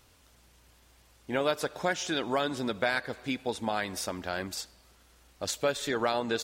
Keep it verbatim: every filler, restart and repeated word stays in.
You know, that's a question that runs in the back of people's minds sometimes, especially around this